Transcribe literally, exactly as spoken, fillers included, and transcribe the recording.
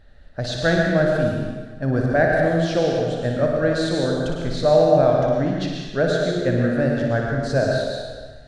I sprang to my feet, and with back-thrown shoulders and upraised sword took a solemn vow to reach, rescue, and revenge my princess.